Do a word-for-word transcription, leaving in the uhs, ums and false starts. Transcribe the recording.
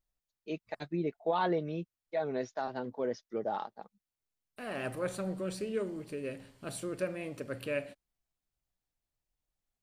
e capire quale nicchia non è stata ancora esplorata. Eh, può essere un consiglio utile, assolutamente, perché